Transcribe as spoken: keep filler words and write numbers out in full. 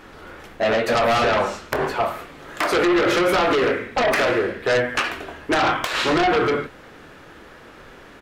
And they tough shells. Tough. So here you go. Show us out here. Outside here. Okay. Now remember the.